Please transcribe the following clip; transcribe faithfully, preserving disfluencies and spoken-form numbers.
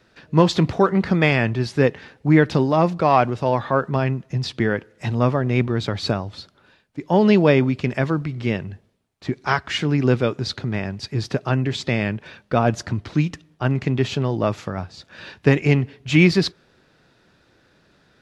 most important command is that we are to love God with all our heart, mind, and spirit, and love our neighbor as ourselves. The only way we can ever begin to actually live out this command is to understand God's complete, unconditional love for us. That in Jesus